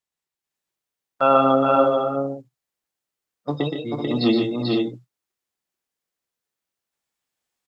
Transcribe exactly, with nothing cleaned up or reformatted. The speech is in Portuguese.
Ah, entendi, entendi, entendi.